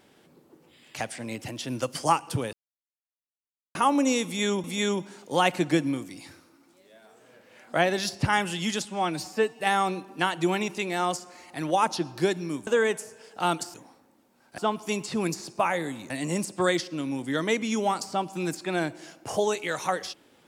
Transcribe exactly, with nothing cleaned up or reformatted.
Capturing the attention, the plot twist. How many of you, of you like a good movie? Right? There's just times where you just want to sit down, not do anything else, and watch a good movie. Whether it's um, something to inspire you, an inspirational movie, or maybe you want something that's going to pull at your heart.